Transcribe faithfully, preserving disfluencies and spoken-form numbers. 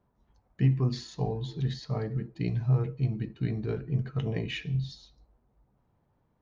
People's souls reside within her in between their incarnations.